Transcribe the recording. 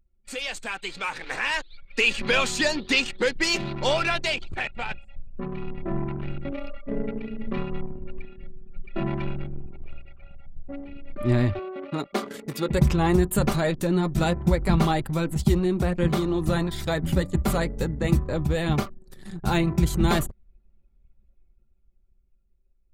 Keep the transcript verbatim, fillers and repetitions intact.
Zuerst fertig machen, hä? Dich Bürschchen, dich Püppi oder dich Pfeffer? Yeah. Jetzt wird der Kleine zerteilt, denn er bleibt Wacker Mike, weil sich in dem Battle hier nur seine Schreibschwäche zeigt. Er denkt, er wäre eigentlich nice.